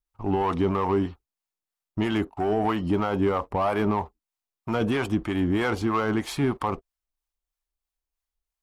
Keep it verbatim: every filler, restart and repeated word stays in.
Логиновой, Меликовой, Геннадию Опарину, Надежде Переверзевой, Алексею Порт...